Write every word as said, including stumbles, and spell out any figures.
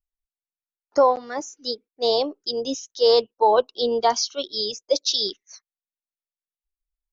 Thomas' nickname in the skateboard industry is "The Chief".